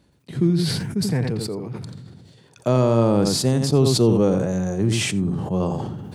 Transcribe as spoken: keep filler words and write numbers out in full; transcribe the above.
Who's who's Santos Silva? Uh, Santos Silva. Uh, shoot. Well,